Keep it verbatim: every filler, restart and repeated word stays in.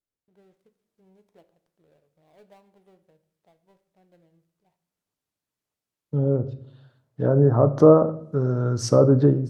Birisi kesinlikle katılıyorum. Ya. E ben bulurdum. Tabii boşuna dememişler. Evet. Yani hatta e, sadece